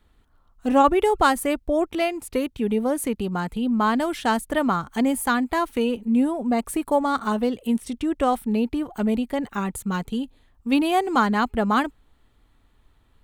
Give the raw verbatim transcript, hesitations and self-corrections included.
રોબિડો પાસે Portland state યુનિવર્સિટીમાંથી માનવશાસ્ત્રમાં અને Santa Fe, new મેક્સિકોમાં આવેલ ઇન્સ્ટિટ્યૂટ ઑફ નેટિવ અમેરિકન આર્ટ્સમાંથી વિનયનમાંના પ્રમાણપત્રો